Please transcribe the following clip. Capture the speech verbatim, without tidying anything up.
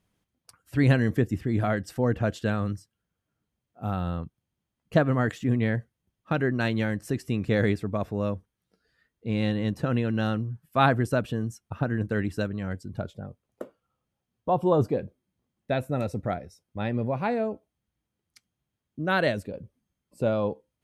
three hundred fifty-three yards, four touchdowns. Um, Kevin Marks Junior, one hundred nine yards, sixteen carries for Buffalo. And Antonio Nunn, five receptions, one hundred thirty-seven yards and touchdown. Buffalo's good. That's not a surprise. Miami of Ohio, not as good. So